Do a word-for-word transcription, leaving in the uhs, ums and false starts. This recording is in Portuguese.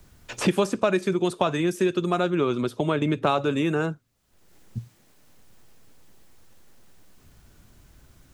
Se fosse parecido com os quadrinhos, seria tudo maravilhoso, mas como é limitado ali, né?